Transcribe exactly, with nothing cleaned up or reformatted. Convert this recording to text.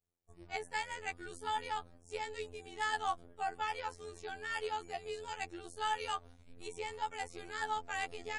Está en el reclusorio siendo intimidado por varios funcionarios del mismo reclusorio y siendo presionado para que ya